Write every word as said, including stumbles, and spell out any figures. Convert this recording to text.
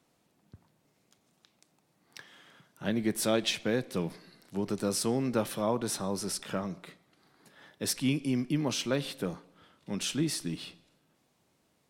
Einige Zeit später wurde der Sohn der Frau des Hauses krank. Es ging ihm immer schlechter und schließlich